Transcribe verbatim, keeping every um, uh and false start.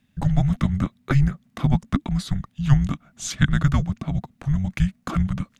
ꯒꯨꯝꯕ ꯃꯇꯝꯗ ꯑꯩꯅ ꯊꯕꯛꯇ ꯑꯃꯁꯨꯡ ꯌꯨꯝꯗ ꯁꯦꯟꯅꯒꯗꯧꯕ ꯊꯕꯛ ꯄꯨꯝꯅꯃꯛꯀꯤ ꯈꯟꯕꯗ